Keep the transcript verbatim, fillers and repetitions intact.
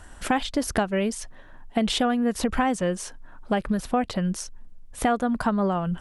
fresh discoveries, and showing that surprises, like misfortunes, seldom come alone.